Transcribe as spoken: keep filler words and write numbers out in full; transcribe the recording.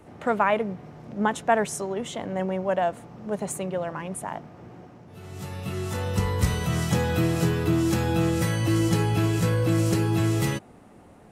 provide a much better solution than we would have with a singular mindset.